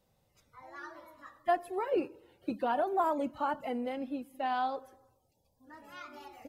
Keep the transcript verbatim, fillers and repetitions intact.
A lollipop. That's right. He got a lollipop and then he felt much better.